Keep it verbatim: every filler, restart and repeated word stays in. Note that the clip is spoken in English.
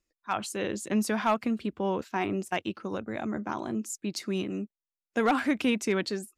houses. And so how can people find that equilibrium or balance between the Rahu Ketu, which is